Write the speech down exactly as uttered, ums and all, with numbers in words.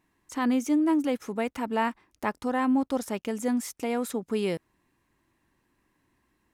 सानैजों नांज्लायफुबाय थाब्ला डाक्टरा मटर साइकेलजों सिथ्लायाव सौफैयो.